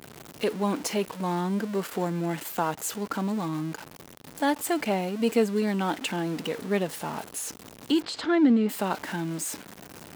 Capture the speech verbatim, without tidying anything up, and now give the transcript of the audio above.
It won't take long before more thoughts will come along. That's okay, because we are not trying to get rid of thoughts. Each time a new thought comes,